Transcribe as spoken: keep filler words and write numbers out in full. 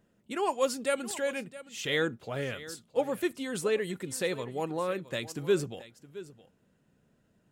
You know what wasn't demonstrated? You know what wasn't demonstrated? Shared plans. Shared plans. Over fifty years later, you can save on one line thanks to Visible.